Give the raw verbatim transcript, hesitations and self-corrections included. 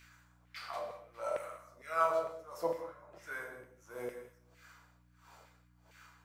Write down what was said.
אבל הסוגיה של פילוסופיה היום זה